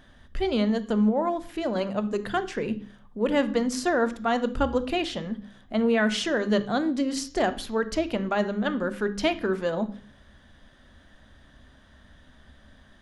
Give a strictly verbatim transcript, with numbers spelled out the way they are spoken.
opinion that the moral feeling of the country would have been served by the publication, and we are sure that undue steps were taken by the member for Tankerville